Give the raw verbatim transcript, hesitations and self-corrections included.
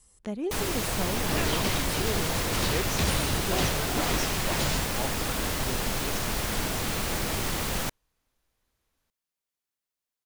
That isn't the soul. It's